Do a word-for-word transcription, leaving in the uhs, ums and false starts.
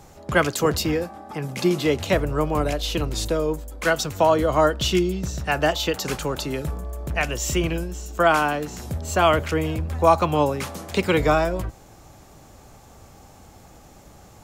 Grab a tortilla and D J Kevin Romar that shit on the stove. Grab some Follow Your Heart cheese, add that shit to the tortilla. Add the Cenas, fries, sour cream, guacamole, pico de gallo.